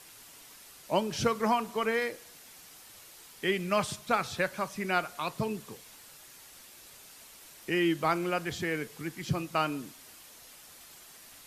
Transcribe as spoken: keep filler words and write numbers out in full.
অংশগ্রহণ করে এই নষ্টা শেখ হাসিনার আতঙ্ক এই বাংলাদেশের কৃতি সন্তান